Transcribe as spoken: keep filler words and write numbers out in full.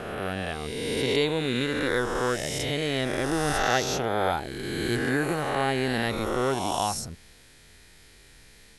rundown. Today when we meet at the airport at ten A M, everyone's flight should arrive. If you're gonna fly in the night before, that'd be awesome.